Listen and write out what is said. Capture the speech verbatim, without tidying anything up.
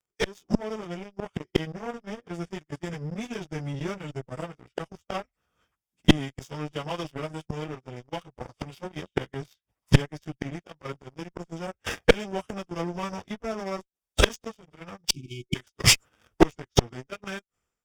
es un modelo de lenguaje enorme, es decir, que tiene miles de millones de parámetros que ajustar y que son los llamados grandes modelos de lenguaje por razones obvias, ya que, es, ya que se utilizan para entender y procesar el lenguaje natural humano, y para lograr esto se entrenan textos, pues textos de internet,